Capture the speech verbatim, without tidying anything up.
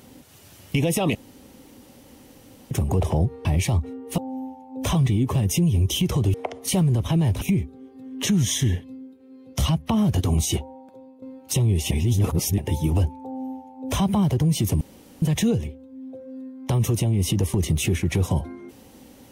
你看下面，转过头，台上烫着一块晶莹剔透的，下面的拍卖玉，这是他爸的东西。江月写了一很思念的疑问：他爸的东西怎么在这里？当初江月熙的父亲去世之后，